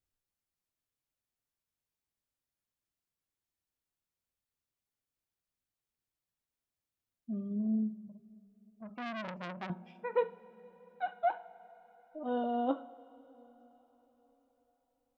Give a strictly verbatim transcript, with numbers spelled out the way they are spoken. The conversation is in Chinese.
嗯，我非常有想法。呃，